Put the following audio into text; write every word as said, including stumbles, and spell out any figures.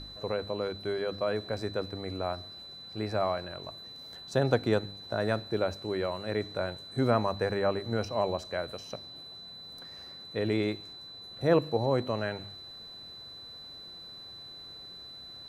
Tureita löytyy, jota ei ole käsitelty millään lisäaineella. Sen takia tämä jättiläistuija on erittäin hyvä materiaali myös allaskäytössä. Eli helppohoitoinen,